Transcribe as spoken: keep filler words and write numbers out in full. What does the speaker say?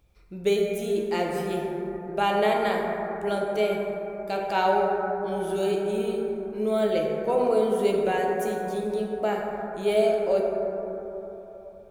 Bedi avier, banana, plantain, cacao, nzue i nuale, comme nzue bati, kinyikpa, ye ot.